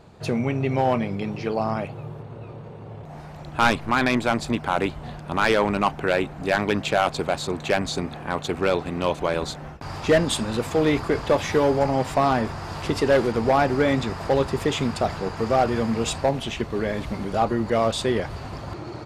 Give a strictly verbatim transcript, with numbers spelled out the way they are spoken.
It's a windy morning in July. Hi, my name's Anthony Paddy and I own and operate the angling charter vessel Jensen out of Rhyl in North Wales. Jensen is a fully equipped offshore one oh five, kitted out with a wide range of quality fishing tackle provided under a sponsorship arrangement with Abu Garcia.